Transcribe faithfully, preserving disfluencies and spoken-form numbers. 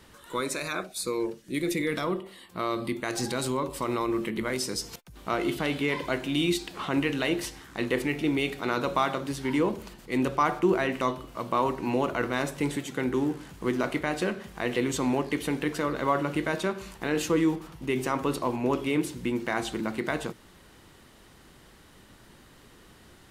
coins I have, so you can figure it out. Uh, the patches does work for non-rooted devices. Uh, if I get at least one hundred likes, I'll definitely make another part of this video. In the part two, I'll talk about more advanced things which you can do with Lucky Patcher. I'll tell you some more tips and tricks about Lucky Patcher, and I'll show you the examples of more games being patched with Lucky Patcher.